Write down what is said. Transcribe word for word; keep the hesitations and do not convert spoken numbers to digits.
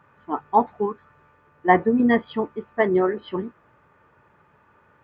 sont entre autres la domination espagnole sur l'Italie.